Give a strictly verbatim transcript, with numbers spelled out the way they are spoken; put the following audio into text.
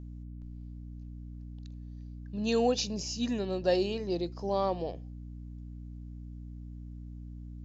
Мне очень сильно надоели рекламу.